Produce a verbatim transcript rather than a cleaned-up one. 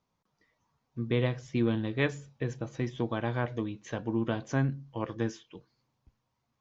Berak zioen legez, ez bazaizu garagardo hitza bururatzen, ordeztu.